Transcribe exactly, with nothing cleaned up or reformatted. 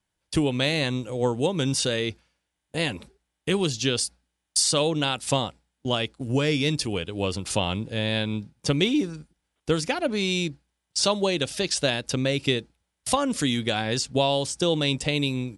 to a man or woman say, man, it was just so not fun. Like, way into it, it wasn't fun. And to me, there's got to be some way to fix that to make it fun for you guys while still maintaining